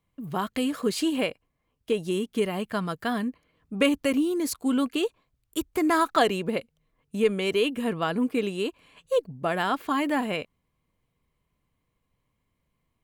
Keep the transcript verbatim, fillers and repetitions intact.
واقعی خوشی ہے کہ یہ کرایے کا مکان بہترین اسکولوں کے اتنا قریب ہے۔ یہ میرے گھر والوں کے لیے ایک بڑا فائدہ ہے۔